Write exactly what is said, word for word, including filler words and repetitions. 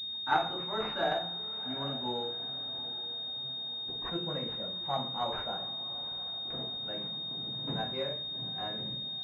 After the first step, you want to go supination, palm outside, like not here, and